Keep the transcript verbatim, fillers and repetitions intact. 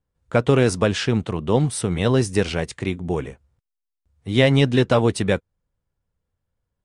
которая с большим трудом сумела сдержать крик боли. «Я не для того тебя